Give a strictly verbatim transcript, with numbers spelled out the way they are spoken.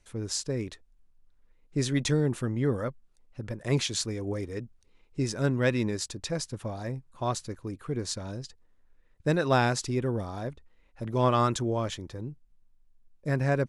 for the state. His return from Europe had been anxiously awaited, his unreadiness to testify caustically criticized. Then at last he had arrived, had gone on to Washington, and had